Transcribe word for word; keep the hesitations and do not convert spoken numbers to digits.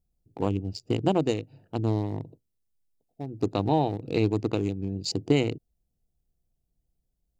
こうありまして、なので、あの、本とかも英語とかで読むようにしてて